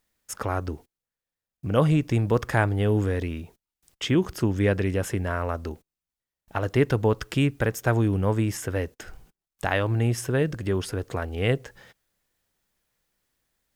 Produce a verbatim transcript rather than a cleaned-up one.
skladu. Mnohí tým bodkám neuverí, či ju chcú vyjadriť asi náladu. Ale tieto bodky predstavujú nový svet. Tajomný svet, kde už svetla niet,